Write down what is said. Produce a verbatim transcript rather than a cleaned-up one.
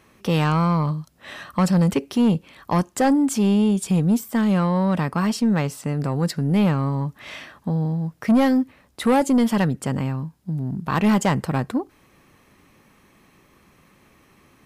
게요. 어, 저는 특히 어쩐지 재밌어요 라고 하신 말씀 너무 좋네요. 어, 그냥 좋아지는 사람 있잖아요. 음, 말을 하지 않더라도